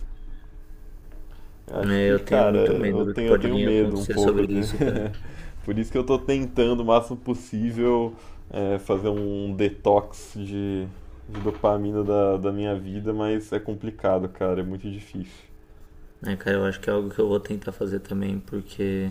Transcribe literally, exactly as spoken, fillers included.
Acho É, que, eu tenho cara, muito medo eu do que tenho, eu pode tenho vir a medo um acontecer pouco sobre de. isso, cara. Por isso que eu tô tentando o máximo possível é, fazer um detox de, de dopamina da, da minha vida, mas é complicado, cara, é muito difícil. É, cara, eu acho que é algo que eu vou tentar fazer também, porque